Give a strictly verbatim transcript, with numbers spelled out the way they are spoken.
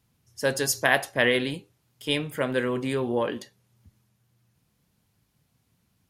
such as Pat Parelli, came from the rodeo world.